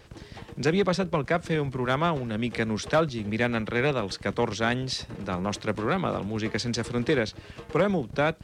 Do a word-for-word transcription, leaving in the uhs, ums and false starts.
Ens havia passat pel cap fer un programa una mica nostàlgic, mirant enrere dels catorze anys del nostre programa, del Música Sense Fronteres, però hem optat